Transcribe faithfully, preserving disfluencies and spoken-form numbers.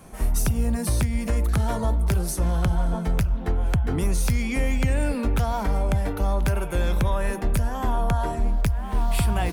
Seni süydейт қалап тұрса, мен сүйейін қалай қалдырды ғой талай.